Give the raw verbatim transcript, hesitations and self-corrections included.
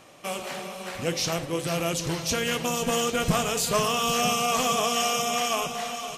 یک شب گذر از کوچه ما باده پرستان